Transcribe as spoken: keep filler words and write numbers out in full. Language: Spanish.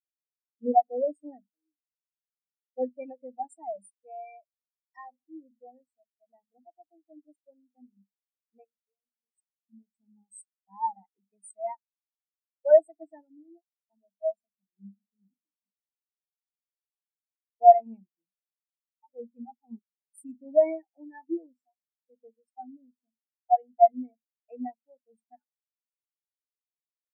Mira, todo eso depende. Porque lo que pasa es que aquí puede ser que la ropa que te encuentres por internet la encuentres mucho más cara y que sea, puede ser que sea lo mismo, como puede ser que sea mucho más cara. Por ejemplo, si tú ves una blusa que te gusta mucho por internet, en la foto está